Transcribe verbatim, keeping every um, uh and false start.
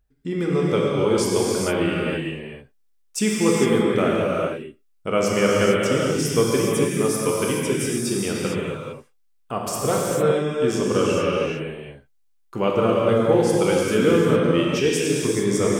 Именно такое столкновение. Тифлокомментарий. Размер картины сто тридцать на сто тридцать сантиметров. Абстрактное изображение. Квадратный холст разделен на две части по горизонтали.